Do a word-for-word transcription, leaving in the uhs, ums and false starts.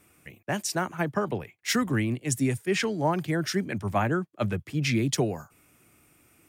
That's not hyperbole. TruGreen is the official lawn care treatment provider of the P G A Tour.